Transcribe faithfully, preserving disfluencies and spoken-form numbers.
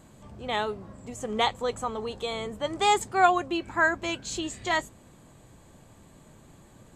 you know, do some Netflix on the weekends, then this girl would be perfect. She's just